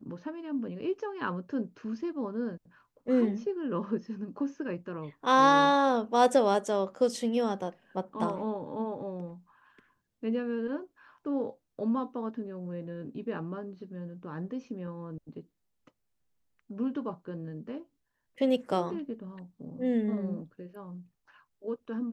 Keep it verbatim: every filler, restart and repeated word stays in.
뭐 삼 일에 한 번이고 일정에 아무튼 두세 번은 꼭 응. 한식을 넣어주는 코스가 있더라고. 아, 맞아, 맞아. 그거 중요하다. 어, 어, 맞다. 어, 어. 왜냐면은 또 엄마 아빠 같은 경우에는 입에 안 맞으면은 또 안 드시면 이제 물도 바뀌었는데 그니까. 힘들기도 하고. 음. 어, 그래서 그것도